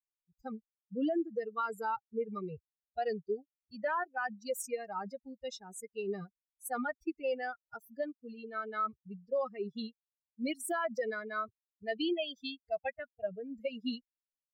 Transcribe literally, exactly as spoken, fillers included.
कथं बुलंद दरवाजा निर्ममे, परन्तु इदार राज्यस्य राजपूतशासकेन समर्थितेन अफ्गन् कुलीनानां विद्रोहैः मिर्ज़ा जनानां नवीनैः कपटप्रबन्धैः